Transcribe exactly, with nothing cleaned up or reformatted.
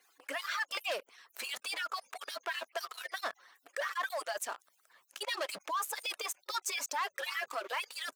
ग्राहकले फिर्ती रकम पुनः प्राप्त गर्न गाह्रो हुँदछ किनभने पसलले त्यस्तो चेष्टा ग्राहकहरूलाई निरुत्तर